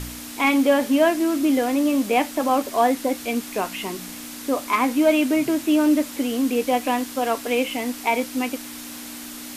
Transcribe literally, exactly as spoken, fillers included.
and uh, here we would be learning in depth about all such instructions. So as you are able to see on the screen, data transfer operations, arithmetic